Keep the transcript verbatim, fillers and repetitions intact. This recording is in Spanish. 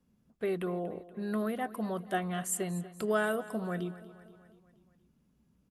pero no era como tan acentuado como el